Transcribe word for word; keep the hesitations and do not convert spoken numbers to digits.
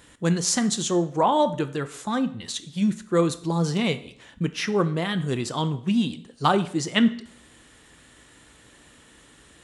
When the senses are robbed of their fineness, youth grows blasé, mature manhood is ennuyed, life is empty.